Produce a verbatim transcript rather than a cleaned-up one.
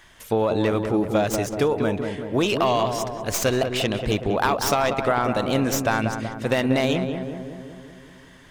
For Liverpool versus Dortmund, we asked a selection of people outside the ground and in the stands for their name,